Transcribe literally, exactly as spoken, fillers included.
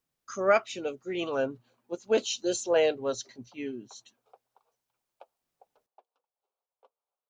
corruption of Greenland with which this land was confused.